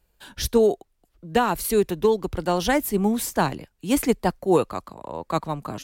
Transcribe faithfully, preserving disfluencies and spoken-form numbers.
что да, все это долго продолжается, и мы устали. Есть ли такое, как, как вам кажется?